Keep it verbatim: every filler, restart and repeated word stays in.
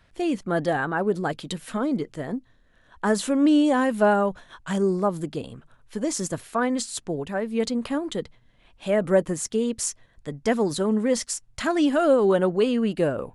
Faith, madame, I would like you to find it then. As for me, I vow, I love the game, for this is the finest sport I have yet encountered. Hairbreadth escapes, the devil's own risks, tally-ho, and away we go.